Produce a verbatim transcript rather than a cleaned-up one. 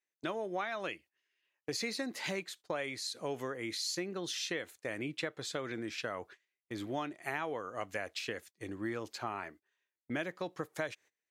Noah Wyle. The season takes place over a single shift, and each episode in the show is one hour of that shift in real time. Medical professionals